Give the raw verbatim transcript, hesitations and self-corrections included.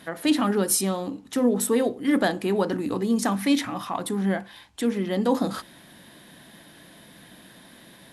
非常热情，就是所有日本给我的旅游的印象非常好，就是就是人都很